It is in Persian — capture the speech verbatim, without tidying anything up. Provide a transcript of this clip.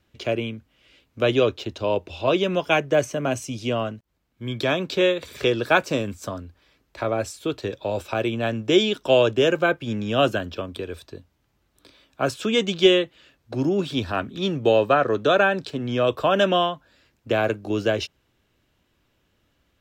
کریم و یا کتاب‌های مقدس مسیحیان میگن که خلقت انسان توسط آفریننده‌ای قادر و بی‌نیاز انجام گرفته. از سوی دیگه گروهی هم این باور رو دارن که نیاکان ما در گذشته